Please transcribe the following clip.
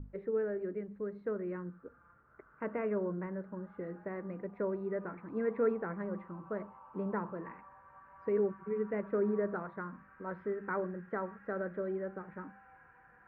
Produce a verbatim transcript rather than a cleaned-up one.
也是为了有点作秀的样子，他带着我们班的同学在每个周一的早上，因为周一早上有晨会，领导会来，所以我们就是在周一的早上，老师把我们叫叫到周一的早上，